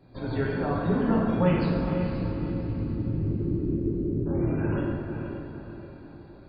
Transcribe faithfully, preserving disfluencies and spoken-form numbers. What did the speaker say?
This is yourself. You cannot wait.